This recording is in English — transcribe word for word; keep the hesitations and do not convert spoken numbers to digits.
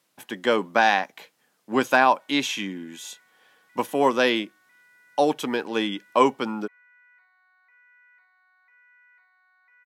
have to go back without issues before they ultimately open the